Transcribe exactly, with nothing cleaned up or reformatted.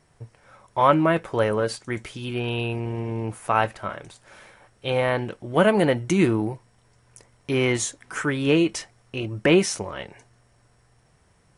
on my playlist repeating five times. And what I'm going to do is create a bass line.